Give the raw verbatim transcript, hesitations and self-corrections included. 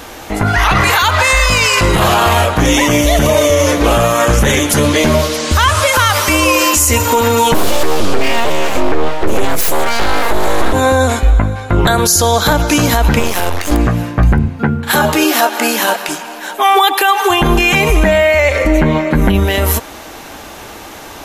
Happy, happy, happy birthday to me. Happy, happy. Siku I'm so happy, happy, happy, happy, happy, happy. Mwaka mwingine